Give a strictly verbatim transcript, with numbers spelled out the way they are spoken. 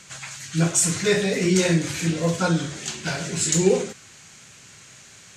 نقص ثلاثة أيام في العطل تاع الأسبوع.